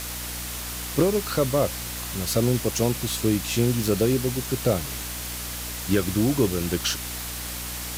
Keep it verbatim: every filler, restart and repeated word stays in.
Prorok Habakuk na samym początku swojej księgi zadaje Bogu pytanie: jak długo będę krzyczył?